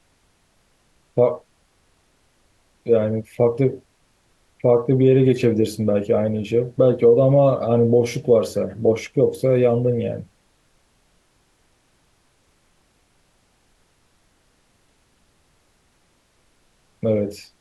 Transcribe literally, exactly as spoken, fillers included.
Fa- Yani farklı farklı bir yere geçebilirsin belki aynı işe. Belki o da ama hani boşluk varsa, boşluk yoksa yandın yani. Evet.